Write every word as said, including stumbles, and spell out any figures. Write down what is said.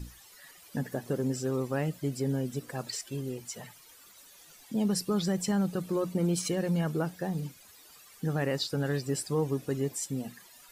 над которыми завывает ледяной декабрьский ветер. Небо сплошь затянуто плотными серыми облаками. Говорят, что на Рождество выпадет снег.